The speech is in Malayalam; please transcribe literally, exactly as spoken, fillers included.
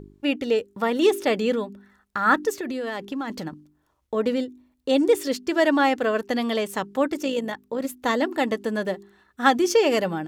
വീട്ടിലെ വലിയ സ്റ്റഡി റൂം ആർട്ട് സ്റ്റുഡിയോയാക്കി മാറ്റണം. ഒടുവിൽ, എൻറെ സൃഷ്ടിപരമായ പ്രവർത്തനങ്ങളെ സപ്പോർട്ട് ചെയ്യുന്ന ഒരു സ്ഥലം കണ്ടെത്തുന്നത് അതിശയകരമാണ്.